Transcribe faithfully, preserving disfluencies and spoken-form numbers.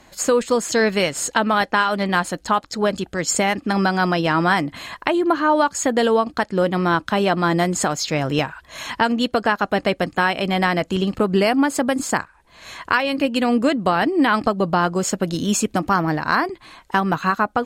social service, ang mga tao na nasa top twenty percent ng mga mayaman ay humahawak sa dalawang katlo ng mga kayamanan sa Australia. Ang di pagkakapantay-pantay ay nananatiling problema sa bansa. Ayon kay Ginoong Goodbun na ang pagbabago sa pag-iisip ng pamahalaan ang makakapag